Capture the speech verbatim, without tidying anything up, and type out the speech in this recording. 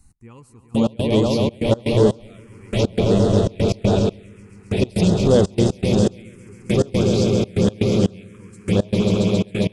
They also